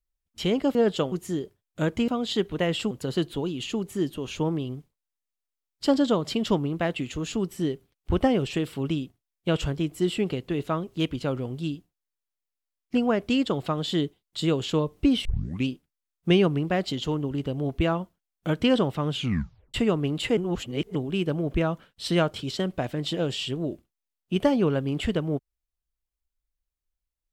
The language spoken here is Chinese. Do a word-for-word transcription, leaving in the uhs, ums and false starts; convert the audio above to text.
前一个第二种数字，而第一方式不带数，则是佐以数字做说明。像这种清楚明白举出数字，不但有说服力，要传递资讯给对方也比较容易。另外，第一种方式只有说必须努力，没有明白指出努力的目标，而第二种方式却有明确努力的目标是要提升 百分之二十五。 一旦有了明确的目标，